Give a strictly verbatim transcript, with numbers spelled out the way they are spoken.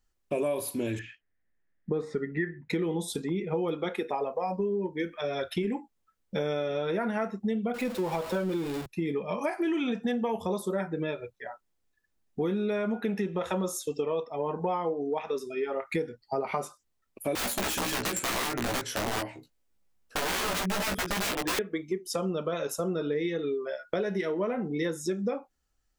خلاص ماشي. بص، بتجيب كيلو ونص دقيق، هو الباكت على بعضه بيبقى كيلو. آه يعني هات اتنين باكت وهتعمل كيلو، او اعملوا الاتنين بقى وخلاص وريح دماغك يعني. وممكن تبقى خمس فطيرات او اربعه وواحده صغيره كده على حسب. خلاص مش مش هتفرق معاك، مالكش على واحده. بتجيب سمنه بقى، سمنه اللي هي البلدي اولا، اللي هي الزبده.